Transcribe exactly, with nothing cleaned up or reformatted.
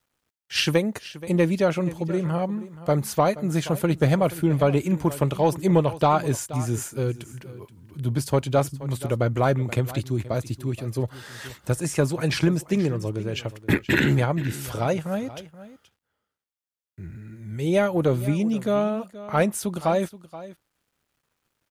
Schwenk in der Vita schon ein Problem haben, beim zweiten sich schon völlig behämmert fühlen, weil der Input von draußen immer noch da ist, dieses äh, du bist heute das, musst du dabei bleiben, kämpf dich durch, beiß dich durch und so. Das ist ja so ein schlimmes Ding in unserer Gesellschaft. Wir haben die Freiheit, mehr oder weniger einzugreifen